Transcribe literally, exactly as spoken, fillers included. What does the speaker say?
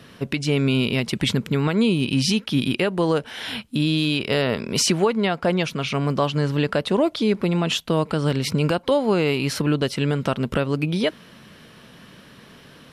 эпидемии и атипичной пневмонии, и Зики, и Эболы. И сегодня, конечно же, мы должны извлекать уроки и понимать, что оказались не готовы, и соблюдать элементарные правила гигиены.